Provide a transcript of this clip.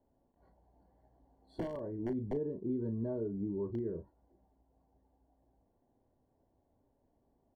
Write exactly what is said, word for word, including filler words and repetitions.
Sorry, we didn't even know you were here.